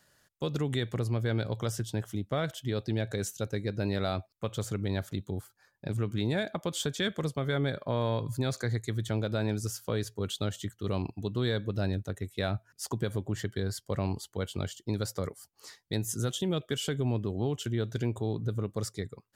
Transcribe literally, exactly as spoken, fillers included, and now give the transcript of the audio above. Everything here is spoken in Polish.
Po drugie, porozmawiamy o klasycznych flipach, czyli o tym, jaka jest strategia Daniela podczas robienia flipów w Lublinie. A po trzecie, porozmawiamy o wnioskach, jakie wyciąga Daniel ze swojej społeczności, którą buduje, bo Daniel, tak jak ja, skupia wokół siebie sporą społeczność inwestorów. Więc zacznijmy od pierwszego modułu, czyli od rynku deweloperskiego.